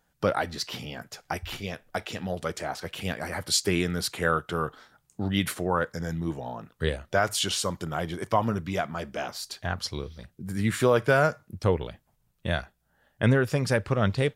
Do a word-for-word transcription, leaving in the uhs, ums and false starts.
but I just can't. I can't. I can't multitask. I can't. I have to stay in this character, read for it, and then move on. Yeah, that's just something I just. If I'm going to be at my best, absolutely. Do you feel like that? Totally. Yeah. And there are things I put on tape